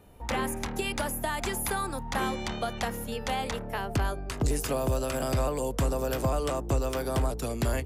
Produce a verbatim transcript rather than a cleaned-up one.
Braço que gosta de som no tal, bota fivela e cavalo. Estrava, vai na galopada, vai levar lapada, vai gamar também.